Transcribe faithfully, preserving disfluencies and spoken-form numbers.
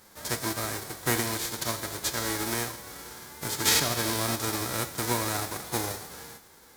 taken by the great English photographer Terry O'Neill. This was shot in London at the Royal Albert Hall.